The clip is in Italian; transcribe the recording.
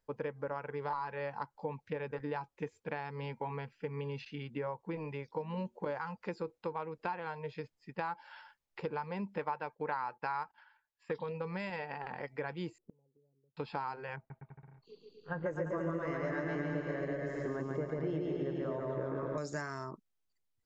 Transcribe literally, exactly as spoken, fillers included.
potrebbero arrivare a compiere degli atti estremi come il femminicidio. Quindi comunque anche sottovalutare la necessità che la mente vada curata, secondo me è gravissimo a livello sociale. Anche secondo me è veramente gravissimo, è terribile proprio, una cosa